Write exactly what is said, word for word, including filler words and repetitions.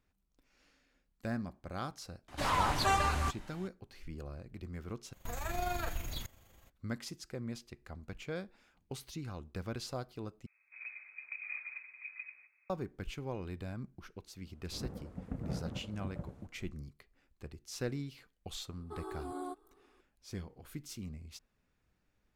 Téma práce a přitahuje od chvíle, kdy mi v roce v mexickém městě Campeche ostříhal devadesátiletý hlavy pečoval lidem už od svých deseti, kdy začínal jako učedník, tedy celých osm dekád. Z jeho oficíny